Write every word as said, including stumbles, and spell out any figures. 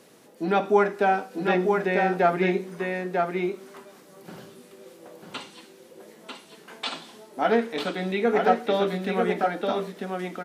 Una puerta, una de, puerta de, de abrir, de, de abrir. ¿Vale? Eso te indica que ¿Vale? está todo el sistema bien conectado. Todo el sistema bien conectado.